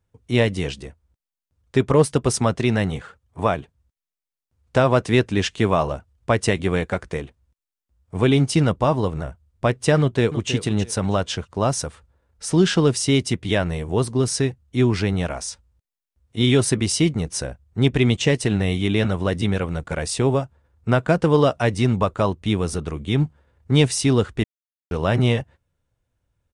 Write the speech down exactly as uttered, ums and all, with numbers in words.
и одежде. Ты просто посмотри на них, Валь. Та в ответ лишь кивала, потягивая коктейль. Валентина Павловна, подтянутая учительница младших классов, слышала все эти пьяные возгласы и уже не раз. Ее собеседница, непримечательная Елена Владимировна Карасева, накатывала один бокал пива за другим, не в силах перебороть желание